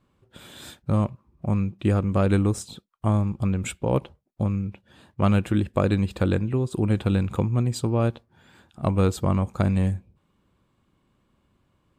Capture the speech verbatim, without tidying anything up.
Ja, und die hatten beide Lust ähm, an dem Sport und waren natürlich beide nicht talentlos. Ohne Talent kommt man nicht so weit, aber es waren auch keine